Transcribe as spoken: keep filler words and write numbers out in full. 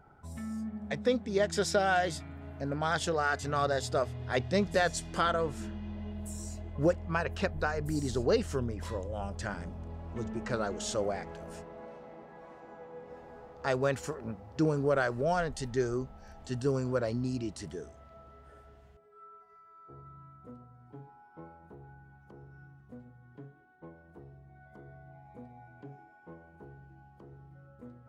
I think the exercise and the martial arts and all that stuff, I think that's part of what might have kept diabetes away from me for a long time, was because I was so active. I went from doing what I wanted to do to doing what I needed to do.